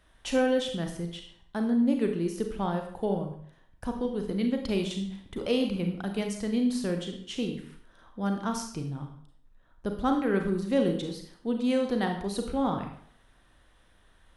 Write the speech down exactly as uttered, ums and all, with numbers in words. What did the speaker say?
churlish message, and a niggardly supply of corn, coupled with an invitation to aid him against an insurgent chief, one Astina, the plunder of whose villages would yield an ample supply.